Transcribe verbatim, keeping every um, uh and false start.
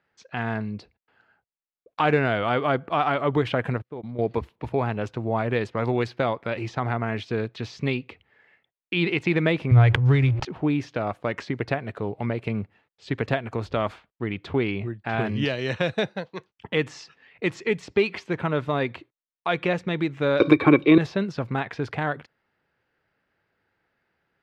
and I don't know. I I I wish I kind of thought more bef- beforehand as to why it is, but I've always felt that he somehow managed to just sneak. It's either making like really twee stuff, like super technical, or making super technical stuff really twee. Really and twee. Yeah, yeah. it's it's it speaks the kind of like I guess maybe the the kind of innocence of Max's character.